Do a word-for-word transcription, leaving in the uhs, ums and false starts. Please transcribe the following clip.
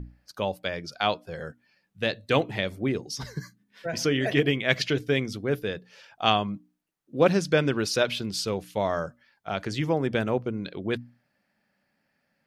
golf bags out there that don't have wheels. Right. So you're getting extra things with it. Um, what has been the reception so far? Uh, 'cause you've only been open with